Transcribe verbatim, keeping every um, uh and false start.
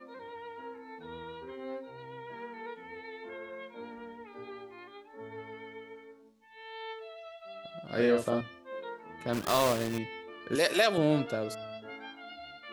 ايوه فاهم. كان اه يعني لا- لعبه ممتع بس.